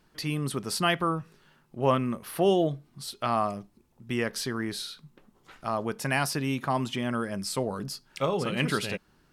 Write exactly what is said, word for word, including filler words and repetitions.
teams with the sniper, one full uh, B X series uh, with tenacity, comms jammer, and swords. Oh, so interesting. interesting.